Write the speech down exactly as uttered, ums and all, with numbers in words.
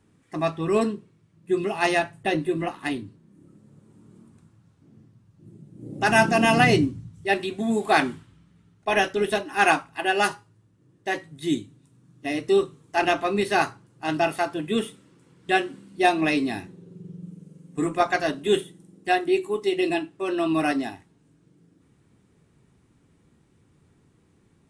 tempat turun, jumlah ayat, dan jumlah ain. Tanda-tanda lain yang dibubuhkan pada tulisan Arab adalah tajji, yaitu tanda pemisah antara satu juz dan yang lainnya, berupa kata juz dan diikuti dengan penomorannya.